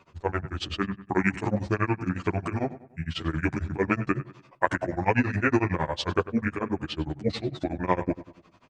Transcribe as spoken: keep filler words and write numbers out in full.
Justamente ese es el proyecto revolucionario que dijeron que no, y se debió principalmente a que como no había dinero en las arcas públicas, lo que se propuso fue una